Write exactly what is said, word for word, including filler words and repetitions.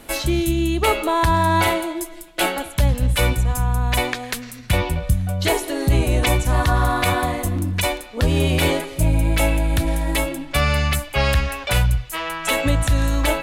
she would mind if I spend some time, just a little time with him. Took me to